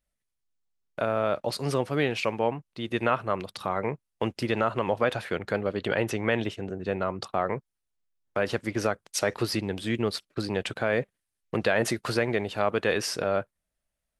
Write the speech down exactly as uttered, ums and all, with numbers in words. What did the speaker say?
äh, aus unserem Familienstammbaum, die den Nachnamen noch tragen und die den Nachnamen auch weiterführen können, weil wir die einzigen männlichen sind, die den Namen tragen. Weil ich habe, wie gesagt, zwei Cousinen im Süden und zwei Cousinen in der Türkei. Und der einzige Cousin, den ich habe, der ist äh,